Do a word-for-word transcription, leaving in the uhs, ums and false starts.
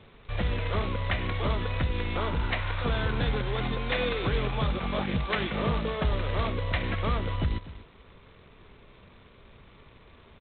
Clear niggas, what you need? Real motherfucking freak.